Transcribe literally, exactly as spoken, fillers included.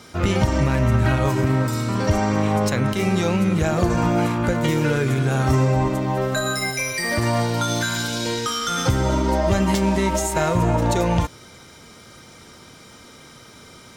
別問候，曾經擁有，不要淚流。溫馨的手中。